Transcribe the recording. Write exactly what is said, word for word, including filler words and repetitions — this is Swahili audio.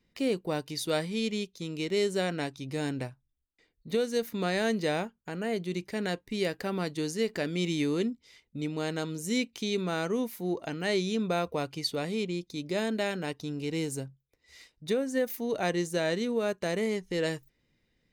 ke kwa Kiswahili, Kiingereza na Kiganda. Joseph Mayanja, anayejulikana pia kama Jose Chameleone, ni mwanamuziki maarufu anayeimba kwa Kiswahili, Kiganda na Kiingereza. Joseph alizaliwa tarehe